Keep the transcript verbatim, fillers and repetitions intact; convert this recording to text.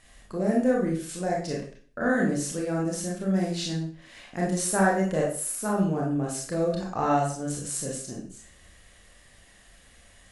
Glenda reflected earnestly on this information and decided that someone must go to Ozma's assistance.